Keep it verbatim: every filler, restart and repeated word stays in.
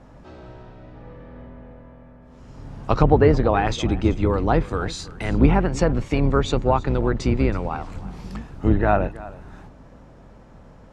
A couple days ago, I asked you to give your life verse, and we haven't said the theme verse of Walk in the Word T V in a while. Who's got it?